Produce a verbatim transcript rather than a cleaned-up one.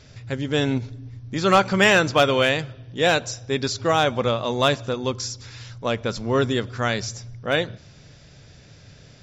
Have you been, these are not commands, by the way, yet they describe what a, a life that looks like that's worthy of Christ, right?